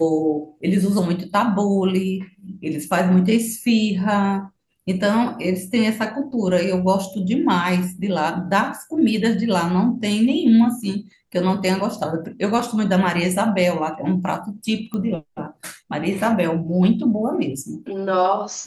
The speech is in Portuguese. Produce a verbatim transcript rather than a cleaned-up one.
Eles usam muito tabule, eles fazem muita esfirra. Então, eles têm essa cultura e eu gosto demais de lá, das comidas de lá. Não tem nenhuma assim que eu não tenha gostado. Eu gosto muito da Maria Isabel lá, que é um prato típico de lá. Maria Isabel, muito boa mesmo. Nossa.